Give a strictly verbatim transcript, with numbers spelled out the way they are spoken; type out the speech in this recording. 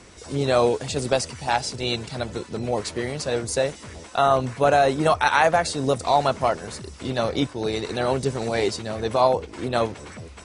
you know, she has the best capacity and kind of the, the more experience, I would say. Um, but, uh, you know, I, I've actually loved all my partners, you know, equally in their own different ways. You know, they've all, you know,